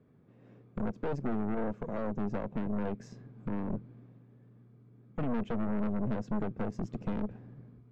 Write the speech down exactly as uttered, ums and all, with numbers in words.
And it's basically the rule for all of these alpine lakes. Uh, pretty much every one of them has some good places to camp.